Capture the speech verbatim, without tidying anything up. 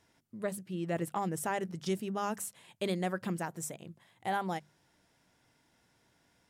recipe that is on the side of the Jiffy box, and it never comes out the same. And I'm like,